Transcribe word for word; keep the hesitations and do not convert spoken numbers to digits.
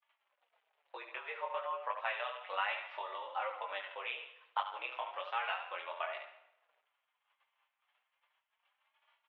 উদ্যোগীসকলৰ প্ৰফাইলত like, follow আৰু comment কৰি আপুনি সম্প্ৰচাৰ লাভ কৰিব পাৰে।